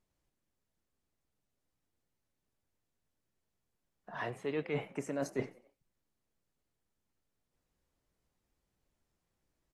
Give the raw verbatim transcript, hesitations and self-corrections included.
Ah, ¿en serio qué, qué cenaste?